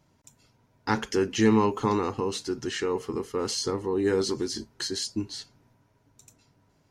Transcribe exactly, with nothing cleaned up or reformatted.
Actor Jim O'Connor hosted the show for the first several years of its existence.